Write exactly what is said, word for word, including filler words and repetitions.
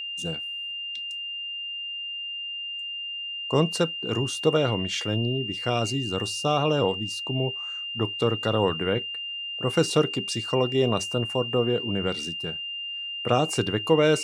výzev. Koncept růstového myšlení vychází z rozsáhlého výzkumu doktor Carol Dweck, profesorky psychologie na Stanfordově univerzitě. Práce Dweckové